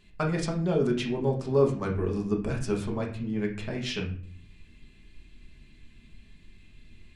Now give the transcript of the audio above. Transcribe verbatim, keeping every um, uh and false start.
And yet I know that you will not love my brother the better for my communication.